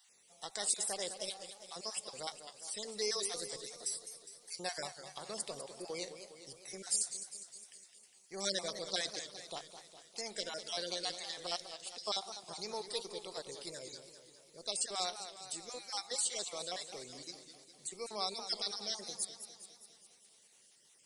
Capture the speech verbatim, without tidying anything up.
証しされて、あの人が洗礼を授けています。しながらあの人の方へ行っています。ヨハネが答えていった。天から与えられなければ人は何も受けることができない。私は自分がメシアではないと言い、自分はあの方の前に